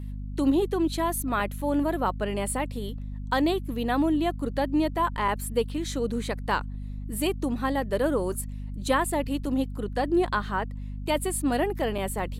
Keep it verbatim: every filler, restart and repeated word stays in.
तुम्ही तुमच्या स्मार्टफोनवर वापरण्यासाठी अनेक विनामूल्य कृतज्ञता ॲप्स देखील शोधू शकता, जे तुम्हाला दररोज ज्यासाठी तुम्ही कृतज्ञ आहात त्याचे स्मरण करण्यासाठी